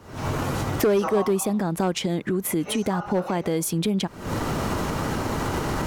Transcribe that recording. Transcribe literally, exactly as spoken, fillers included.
作为一个对香港造成如此巨大破坏的行政长，